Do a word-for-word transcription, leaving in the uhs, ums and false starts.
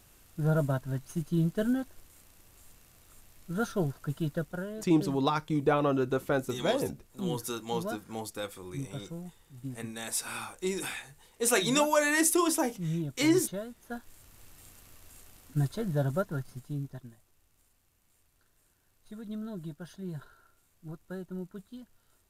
зарабатывать в сети интернет. Зашел в какие-то проекты. Teams will lock you down on the defensive yeah, most, end. Most, most, most, most definitely. And, and that's uh, it, it's like, you know what it is too? It's like, не получается начать зарабатывать в сети интернет. Сегодня многие пошли вот по этому пути,